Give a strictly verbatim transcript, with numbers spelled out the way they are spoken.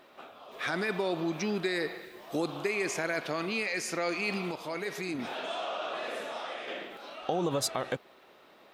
همه با وجود غده سرطانی اسرائیل مخالفیم. All of us are